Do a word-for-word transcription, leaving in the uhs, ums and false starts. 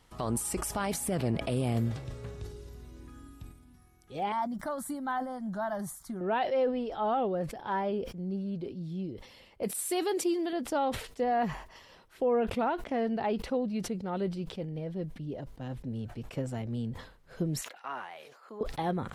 on six fifty-seven A M. Yeah, Nicole C. Marlin got us to right where we are with I Need You. It's seventeen minutes after four o'clock, and I told you technology can never be above me because, I mean, whomst I? Who am I?